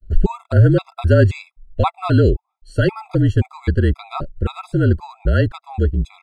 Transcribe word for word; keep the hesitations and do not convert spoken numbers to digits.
ఫూర్ Ahmed Ajazi పాట్నాలో Simon commission కు వ్యతిరేకంగా ప్రదర్శనలకు నాయకత్వం వహించారు.